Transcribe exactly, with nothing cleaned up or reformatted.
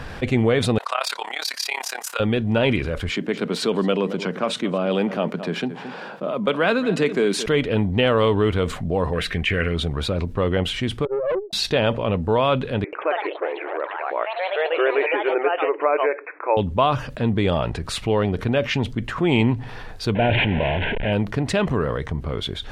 making waves on the classical music scene since the mid nineties after she picked up a silver medal at the Tchaikovsky violin competition. Uh, but rather than take the straight and narrow route of warhorse concertos and recital programs, she's put her own stamp on a broad and eclectic range of repertoire. Currently, she's in the midst of a project called Bach and Beyond, exploring the connections between Sebastian Bach and contemporary composers.